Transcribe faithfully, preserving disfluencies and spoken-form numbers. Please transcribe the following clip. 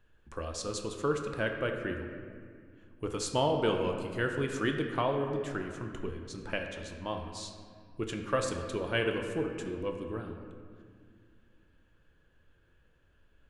Process was first attacked by Creedle. With a small billhook, he carefully freed the collar of the tree from twigs and patches of moss, which encrusted it to a height of a foot or two above the ground.